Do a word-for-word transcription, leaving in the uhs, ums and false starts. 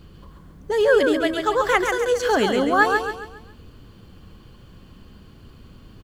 แล้วอยู่ดีวันนี้เขาก็แคนเซิลเฉยเลยเว้ย